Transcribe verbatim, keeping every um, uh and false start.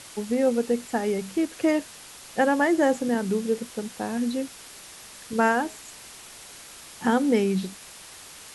Viu, eu vou ter que sair aqui, porque era mais essa, né, a dúvida, tá ficando tarde. Mas amei,